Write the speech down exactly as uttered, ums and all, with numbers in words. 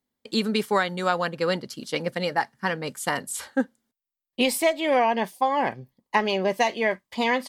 even before I knew I wanted to go into teaching, if any of that kind of makes sense. You said you were on a farm. I mean, was that your parents'